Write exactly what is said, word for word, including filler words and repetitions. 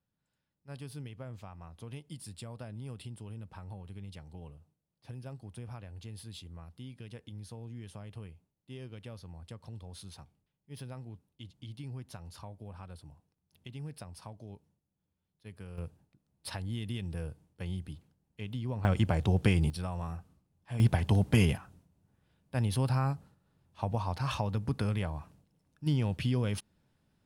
那就是没办法嘛。昨天一直交代，你有听昨天的盘后我就跟你讲过了，成长股最怕两件事情嘛，第一个叫营收月衰退，第二个叫什么？叫空头市场。因为成长股一一定会涨超过它的什么？一定会涨超过这个产业链的本益比。哎，力旺还有一百多倍，你知道吗？还有一百多倍啊！但你说它好不好？它好的不得了啊！N E O P O F